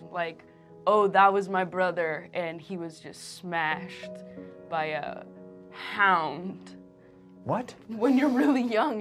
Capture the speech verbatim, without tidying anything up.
like, oh, that was my brother, and he was just smashed by a hound. What? When you're really young.